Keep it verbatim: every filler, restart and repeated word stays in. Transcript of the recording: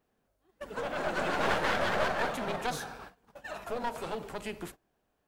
What do you mean, just fall off the whole project before?